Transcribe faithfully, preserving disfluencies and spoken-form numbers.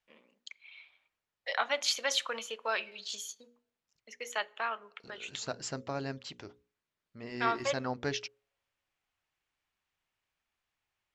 Heu, en fait, je sais pas si tu connais c'est quoi U G C? Est-ce que ça te parle ou pas du Heu, tout? ça ça me parlait un petit peu, mais En et ça fait n'empêche